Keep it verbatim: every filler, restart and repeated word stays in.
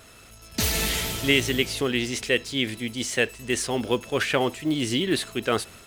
Les élections législatives du dix-sept décembre prochain en Tunisie, le scrutin